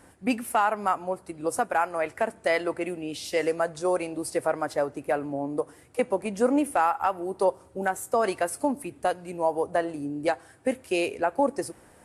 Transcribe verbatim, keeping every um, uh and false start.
Big Pharma, molti lo sapranno, è il cartello che riunisce le maggiori industrie farmaceutiche al mondo, che pochi giorni fa ha avuto una storica sconfitta di nuovo dall'India, perché la Corte